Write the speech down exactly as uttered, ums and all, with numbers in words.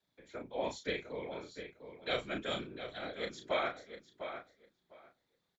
from all stakeholders, governmental, uh, expert,